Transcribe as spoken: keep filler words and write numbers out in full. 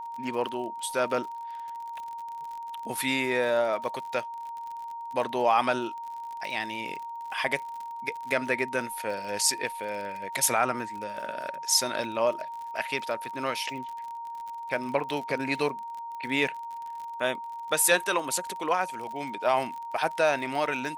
ليه برضو مستقبل. وفي باكوتا برضو عمل يعني حاجات جامده جدا في في كاس العالم السنه اللي هو الاخير بتاع ألفين واتنين وعشرين، كان برضو كان ليه دور كبير، فاهم. بس انت لو مسكت كل واحد في الهجوم بتاعهم، فحتى نيمار اللي انت